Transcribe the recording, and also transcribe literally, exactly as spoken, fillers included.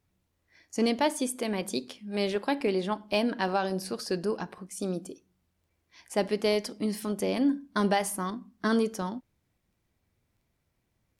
Ce n'est pas systématique, mais je crois que les gens aiment avoir une source d'eau à proximité. Ça peut être une fontaine, un bassin, un étang.